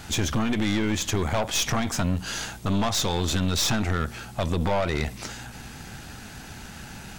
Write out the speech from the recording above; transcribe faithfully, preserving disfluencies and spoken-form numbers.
which is going to be used to help strengthen the muscles in the center of the body.